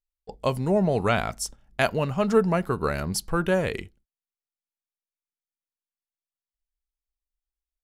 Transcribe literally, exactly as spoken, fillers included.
of normal rats at one hundred micrograms per day.